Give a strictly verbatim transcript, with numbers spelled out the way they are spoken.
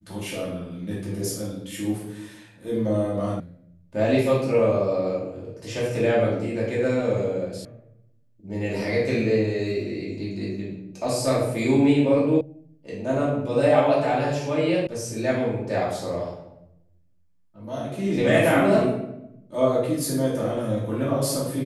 تخش على النت تسأل تشوف. اما مع بقالي فترة اكتشفت لعبة جديدة كده، من الحاجات اللي اللي, اللي اللي بتأثر في يومي برضو، إن أنا بضيع وقت عليها شوية، بس اللعبة ممتعة بصراحة. ما اكيد ما سمعت في عنها؟ اه اكيد سمعت عنها، كلنا اصلا في